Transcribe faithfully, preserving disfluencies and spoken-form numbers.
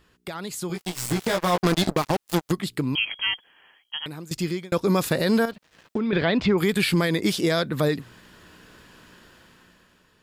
gar nicht so richtig sicher war, ob man die überhaupt so wirklich gemacht hat. Dann haben sich die Regeln auch immer verändert. Und mit rein theoretisch meine ich eher, weil